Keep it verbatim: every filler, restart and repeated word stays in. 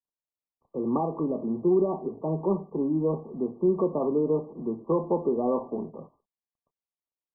El marco y la pintura están construidos de cinco tableros de chopo pegados juntos.